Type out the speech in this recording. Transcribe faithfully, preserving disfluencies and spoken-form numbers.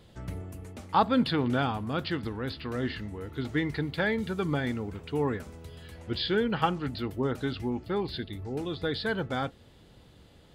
Up until now, much of the restoration work has been contained to the main auditorium, but soon hundreds of workers will fill City Hall as they set about